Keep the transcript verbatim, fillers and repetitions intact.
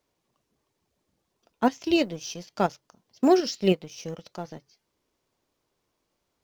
А следующая сказка? Сможешь следующую рассказать?